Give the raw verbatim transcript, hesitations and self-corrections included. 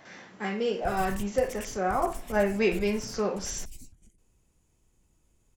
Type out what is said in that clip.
I make uh desserts as well like red bean soups